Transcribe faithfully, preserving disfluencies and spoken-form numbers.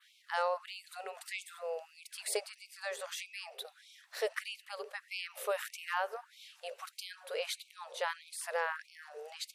ao abrigo do número três do artigo cento e oitenta e dois do Regimento, requerido pelo P P M, foi retirado e, portanto, este ponto já não será, neste